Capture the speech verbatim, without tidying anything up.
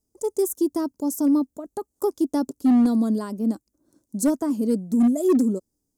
त त्यस किताब पसलमा पटक्क किताब किन्न मन लागेन। जता हेरे धुलै धुलो।